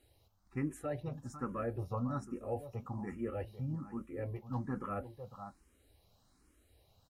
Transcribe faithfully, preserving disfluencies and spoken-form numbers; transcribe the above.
Kennzeichnend ist dabei besonders die Aufdeckung der Hierarchien und die Ermittlung der Draht